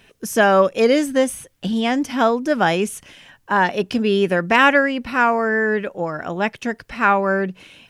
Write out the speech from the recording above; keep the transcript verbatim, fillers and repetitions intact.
So it is this handheld device. Uh, it can be either battery powered or electric powered.